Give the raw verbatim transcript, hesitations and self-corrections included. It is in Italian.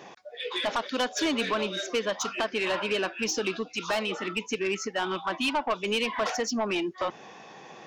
La fatturazione dei buoni di spesa accettati relativi all'acquisto di tutti i beni e i servizi previsti dalla normativa può avvenire in qualsiasi momento.